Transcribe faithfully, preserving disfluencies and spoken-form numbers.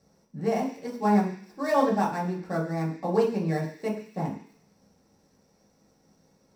This is why I'm thrilled about my new program, Awaken Your Sixth Sense.